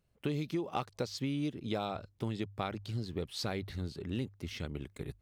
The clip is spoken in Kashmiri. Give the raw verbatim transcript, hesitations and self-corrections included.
تُہۍ ہیٚکِو اکھ تصویر یا تُہنٛزِ پارکہِ ہٕنٛز ویب سائٹہِ ہٕنٛز لنک تہِ شٲمِل کٔرِتھ۔